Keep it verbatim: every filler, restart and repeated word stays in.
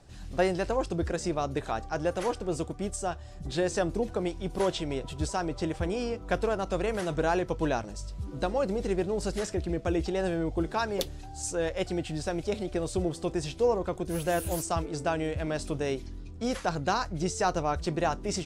Да не для того, чтобы красиво отдыхать, а для того, чтобы закупиться джи эс эм-трубками и прочими чудесами телефонии, которые на то время набирали популярность. Домой Дмитрий вернулся с несколькими полиэтиленовыми кульками с этими чудесами техники на сумму в сто тысяч долларов, как утверждает он сам изданию эм эс Today. И тогда, десятого октября тысяча